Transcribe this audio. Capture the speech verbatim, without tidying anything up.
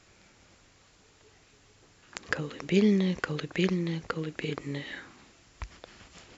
колыбельная колыбельная колыбельная